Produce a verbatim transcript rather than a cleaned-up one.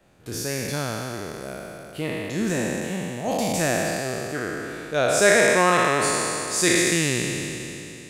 at the same time. Can't do that. Multitask. Uh, Second Chronicles sixteen.